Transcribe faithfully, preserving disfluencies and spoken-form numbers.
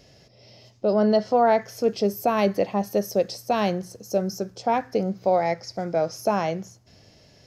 But when the four x switches sides, it has to switch signs, so I'm subtracting four x from both sides.